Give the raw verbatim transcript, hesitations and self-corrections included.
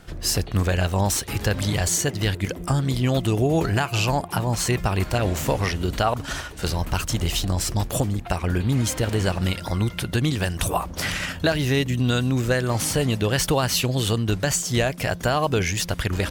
Cette nouvelle avance établie à sept virgule un millions d'euros, l'argent avancé par l'État aux forges de Tarbes, faisant partie des financements promis par le ministère des Armées en août deux mille vingt-trois. L'arrivée d'une nouvelle enseigne de restauration zone de Bastillac à Tarbes, juste après l'ouverture